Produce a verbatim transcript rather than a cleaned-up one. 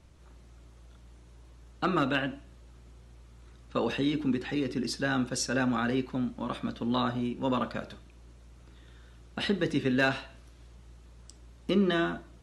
أما بعد، فأحييكم بتحية الإسلام، فالسلام عليكم ورحمة الله وبركاته. أحبتي في الله، إن